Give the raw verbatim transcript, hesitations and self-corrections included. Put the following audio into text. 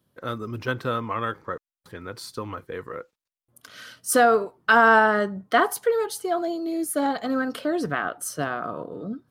Uh, the magenta Monarch Prep skin, that's still my favorite. So uh, that's pretty much the only news that anyone cares about. So